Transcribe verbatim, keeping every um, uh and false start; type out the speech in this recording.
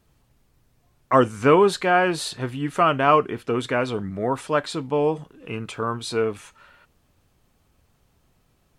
Are those guys, have you found out if those guys are more flexible in terms of